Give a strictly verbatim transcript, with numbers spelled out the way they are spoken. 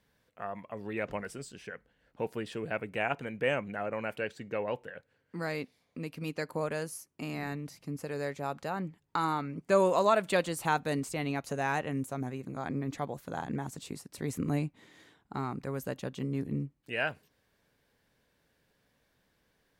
um, a re-up on her citizenship. Hopefully she'll have a gap, and then bam, now I don't have to actually go out there. Right. And they can meet their quotas and consider their job done. Um, though a lot of judges have been standing up to that, and some have even gotten in trouble for that in Massachusetts recently. Um, there was that judge in Newton. Yeah.